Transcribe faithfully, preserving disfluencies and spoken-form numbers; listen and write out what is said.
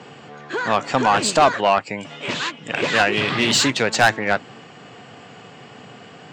Oh, come on, stop blocking. Yeah, yeah you, you seek to attack me.